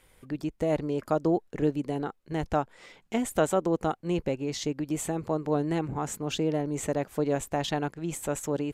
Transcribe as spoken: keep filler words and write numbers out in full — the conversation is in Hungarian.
Ügyi termékadó, röviden a NETA. Ezt az adót a népegészségügyi szempontból nem hasznos élelmiszerek fogyasztásának visszaszorít